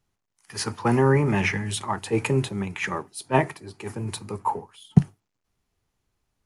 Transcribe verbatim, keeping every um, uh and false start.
Disciplinary measures are taken to make sure respect is given to the course.